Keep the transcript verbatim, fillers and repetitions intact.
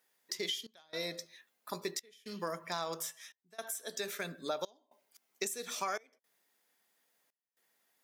competition diet, competition workouts, that's a different level. Is it hard?